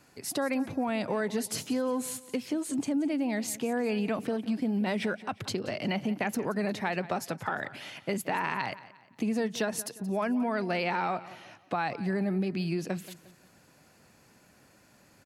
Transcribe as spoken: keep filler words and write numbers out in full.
starting point, or it just feels it feels intimidating or scary, and you don't feel like you can measure up to it. And I think that's what we're going to try to bust apart, is that these are just one more layout, but you're going to maybe use a